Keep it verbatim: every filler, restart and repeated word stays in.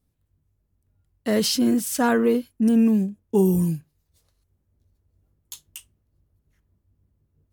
Ẹṣin ń sáré nínú oòrùn.